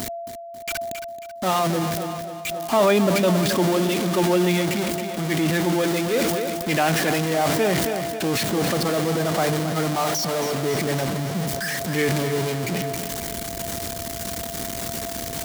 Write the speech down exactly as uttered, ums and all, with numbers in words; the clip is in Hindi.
हाँ हाँ वही मतलब उसको बोल देंगे उनको बोल देंगे कि उनके टीचर को बोल देंगे कि डांस करेंगे यहाँ पे, तो उसके ऊपर थोड़ा बहुत है ना फाइनल में थोड़ा मार्क्स थोड़ा बहुत देख लेना तुम ग्रेड में ग्रेड के।